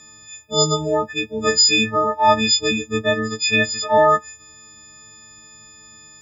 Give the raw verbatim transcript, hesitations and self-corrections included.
Well, the more people that see her, obviously, the better the chances are.